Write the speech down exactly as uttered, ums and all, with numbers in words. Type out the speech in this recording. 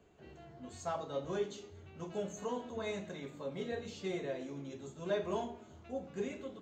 No sábado à noite, no confronto entre Família Lixeira e Unidos do Leblon, o grito do